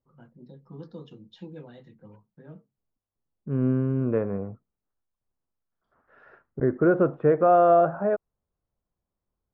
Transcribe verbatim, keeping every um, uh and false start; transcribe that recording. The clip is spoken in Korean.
것 같은데 그것도 좀 챙겨와야 될 것 같고요. 음, 네네. 네, 그래서 제가